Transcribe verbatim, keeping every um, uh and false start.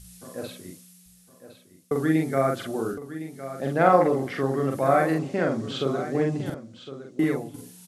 S V. Reading God's Word. And now, little children, abide in Him, so that when He is healed,